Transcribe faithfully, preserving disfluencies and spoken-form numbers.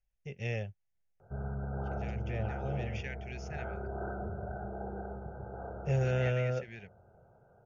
E, e. İkinci harf C ne? Oğlum benim bir şeyler türesene bana. İstediğin yerine Ee, geçebilirim.